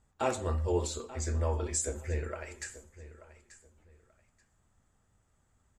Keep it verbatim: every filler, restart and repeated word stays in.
Arsman also is a novelist and playwright.